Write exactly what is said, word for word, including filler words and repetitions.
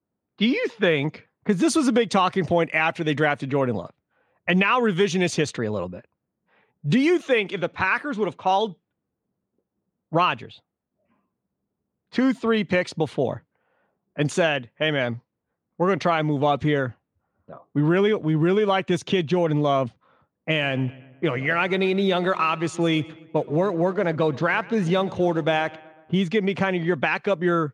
Do you think, because this was a big talking point after they drafted Jordan Love, and now revisionist history a little bit. Do you think if the Packers would have called Rodgers two, three picks before and said, hey, man, we're going to try and move up here. No. We really, we really like this kid, Jordan Love. And, you know, you're not getting any younger, obviously, but we're, we're going to go draft this young quarterback. He's going to be kind of your backup, your,